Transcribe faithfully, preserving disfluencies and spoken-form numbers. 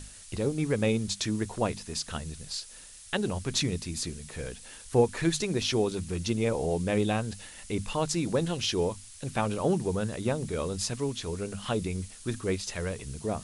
It only remained to requite this kindness, and an opportunity soon occurred, for coasting the shores of Virginia or Maryland, a party went on shore and found an old woman, a young girl, and several children hiding with great terror in the grass.